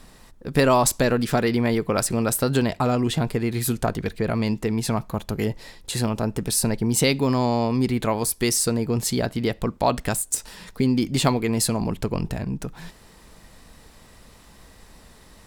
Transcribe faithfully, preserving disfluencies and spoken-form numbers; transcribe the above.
Però spero di fare di meglio con la seconda stagione, alla luce anche dei risultati, perché veramente mi sono accorto che ci sono tante persone che mi seguono, mi ritrovo spesso nei consigliati di Apple Podcasts, quindi diciamo che ne sono molto contento.